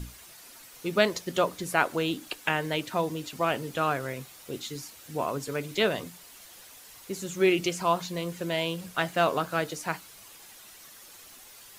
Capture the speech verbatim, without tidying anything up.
We went to the doctors that week and they told me to write in a diary, which is what I was already doing. This was really disheartening for me. I felt like I just had